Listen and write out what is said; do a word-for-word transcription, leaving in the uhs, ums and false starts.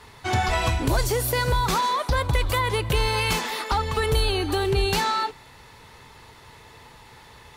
मुझसे मोहब्बत करके अपनी दुनिया